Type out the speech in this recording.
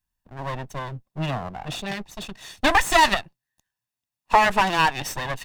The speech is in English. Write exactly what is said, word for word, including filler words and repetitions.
related to, you know, imaginary possession. Number seven. Horrifying, obviously.